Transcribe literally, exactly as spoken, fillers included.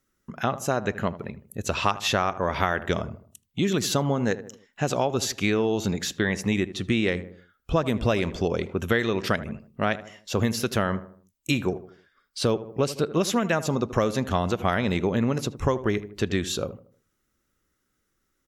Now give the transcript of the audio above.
from outside the company. It's a hot shot or a hired gun, usually someone that has all the skills and experience needed to be a plug-and-play employee with very little training, right? So hence the term Eagle. So let's let's run down some of the pros and cons of hiring an Eagle and when it's appropriate to do so.